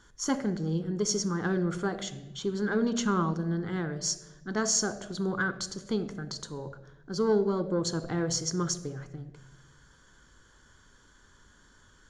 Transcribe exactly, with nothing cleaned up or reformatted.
Secondly, and this is my own reflection, she was an only child and an heiress, and as such was more apt to think than to talk, as all well-brought-up heiresses must be, I think.